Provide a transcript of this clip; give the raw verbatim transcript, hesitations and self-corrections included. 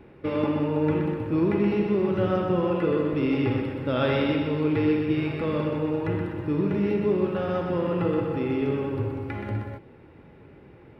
তুলিব না বলো প্রিয়, তাই বলে কি কমল তুলিব না বলো প্রিয়।